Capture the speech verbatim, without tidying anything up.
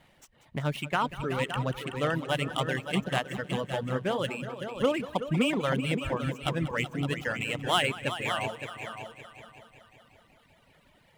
And how she got through it and what she learned letting others into that circle of vulnerability really helped me learn the importance of embracing the journey of life that we are all